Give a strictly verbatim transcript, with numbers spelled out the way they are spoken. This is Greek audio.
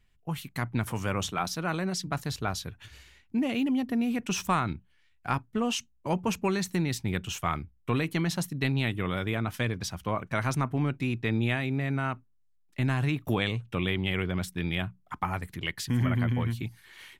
όχι κάποιο φοβερό σλάσερ, αλλά ένα συμπαθές σλάσερ. Ναι, είναι μια ταινία για τους φαν. Απλώς, όπως πολλές ταινίες είναι για τους φαν. Το λέει και μέσα στην ταινία κιόλας, δηλαδή αναφέρεται σε αυτό. Καταρχάς να πούμε ότι η ταινία είναι ένα, ένα requel, το λέει μια ηρωίδα μέσα στην ταινία. Απαράδεκτη λέξη, φοβερά κακό, όχι.